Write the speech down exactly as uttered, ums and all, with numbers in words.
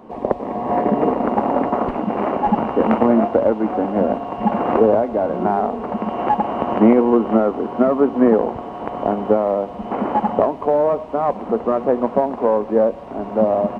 Getting blamed for everything here. Yeah, I got it now. Neil was nervous. Nervous Neil. And uh, don't call us now because we're not taking phone calls yet. And uh,